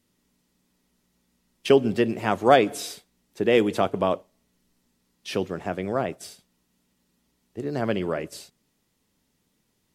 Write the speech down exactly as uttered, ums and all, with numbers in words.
Children didn't have rights. Today we talk about children having rights. They didn't have any rights.